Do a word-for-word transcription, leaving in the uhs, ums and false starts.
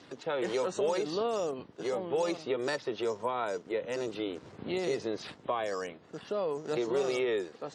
I tell you, your voice, love. your voice, love. your message, your vibe, your energy yeah. is inspiring. For sure. That's it really love. is. That's